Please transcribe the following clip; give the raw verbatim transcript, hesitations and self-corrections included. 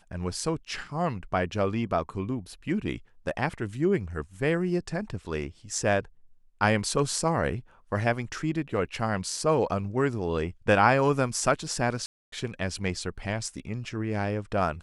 and was so charmed by Jalib al-Qulub's beauty that after viewing her very attentively, he said, "I am so sorry for having treated your charms so unworthily that I owe them such a satisfaction as may surpass the injury I have done.